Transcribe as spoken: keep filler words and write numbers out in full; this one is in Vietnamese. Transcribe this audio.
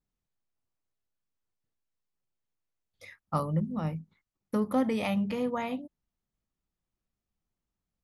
Ừ đúng rồi, tôi có đi ăn cái quán.